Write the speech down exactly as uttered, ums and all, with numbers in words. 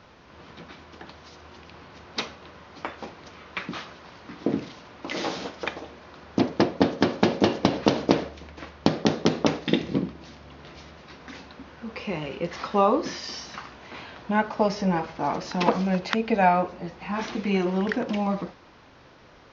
Okay, it's close. Not close enough though, so I'm going to take it out. It has to be a little bit more of a